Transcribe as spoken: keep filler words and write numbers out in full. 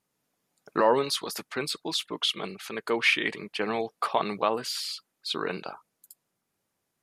Lawrence was the principal spokesman for negotiating General Cornwallis' surrender.